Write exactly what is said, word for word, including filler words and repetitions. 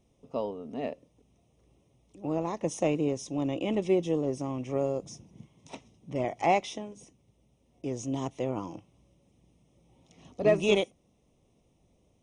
colder than that. Well, I could say this. When an individual is on drugs, their actions is not their own. But you get it.